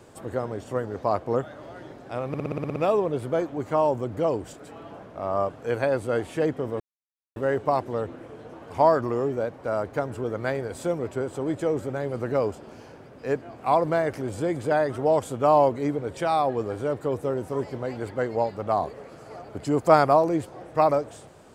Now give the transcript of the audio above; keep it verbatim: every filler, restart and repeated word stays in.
It's become extremely popular. And another one is a bait we call the Ghost. Uh, it has a shape of a very popular hard lure that uh, comes with a name that's similar to it, so we chose the name of the Ghost. It automatically zigzags, walks the dog. Even a child with a Zebco thirty-three can make this bait walk the dog. But you'll find all these products